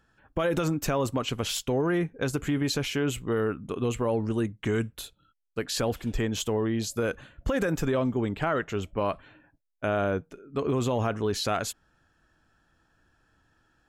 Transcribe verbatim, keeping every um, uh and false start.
but it doesn't tell as much of a story as the previous issues, where th- those were all really good, like self-contained stories that played into the ongoing characters, but uh, th- those all had really satisfying.